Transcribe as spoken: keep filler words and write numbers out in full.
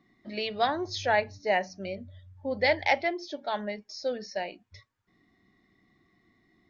Li Wang strikes Jasmine, who then attempts to commit suicide.